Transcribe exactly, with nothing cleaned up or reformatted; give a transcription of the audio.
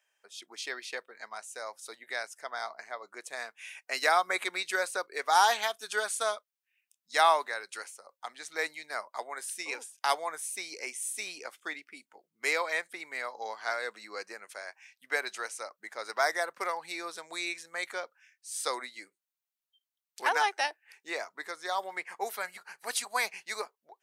with Sherri Shepherd and myself. So you guys come out and have a good time. And y'all making me dress up. If I have to dress up, y'all got to dress up. I'm just letting you know. I want to see a, I want to see a sea of pretty people, male and female, or however you identify. You better dress up, because if I got to put on heels and wigs and makeup, so do you. Well, I not, like that. Yeah, because y'all want me. Oh, fam, you what you wearing? You go.